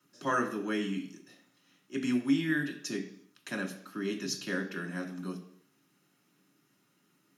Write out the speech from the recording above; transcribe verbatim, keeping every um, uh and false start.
part of the way you... It'd be weird to kind of create this character and have them go